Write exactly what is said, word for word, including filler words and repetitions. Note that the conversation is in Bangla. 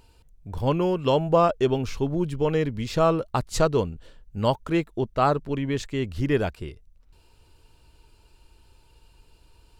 ঘন, লম্বা এবং সবুজ বনের বিশাল আচ্ছাদন নকরেক ও তার পরিবেশকে ঘিরে রাখে।